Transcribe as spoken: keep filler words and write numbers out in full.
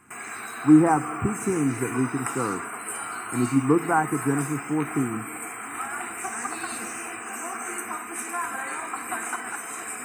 We have two kings that we can serve. And if you look back at Genesis fourteen,